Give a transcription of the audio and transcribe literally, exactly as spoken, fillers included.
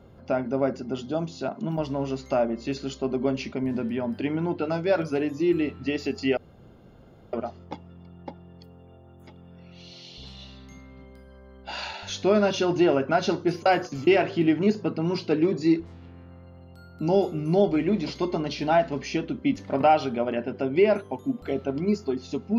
Так, давайте дождемся. Ну, можно уже ставить. Если что, догонщиками добьем. три минуты наверх, зарядили. десять евро. Что я начал делать? Начал писать вверх или вниз, потому что люди... Но новые люди что-то начинают вообще тупить. Продажи говорят, это вверх, покупка это вниз, то есть все пусто.